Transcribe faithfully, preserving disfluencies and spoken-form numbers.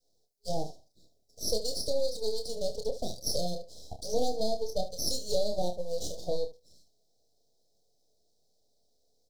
Yeah. So these stories really do make a difference. And what I love is that the C E O of Operation Hope